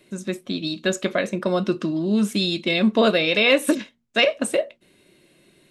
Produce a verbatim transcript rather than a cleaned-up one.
Sus vestiditos que parecen como tutús y tienen poderes. ¿Sí? ¿Sí?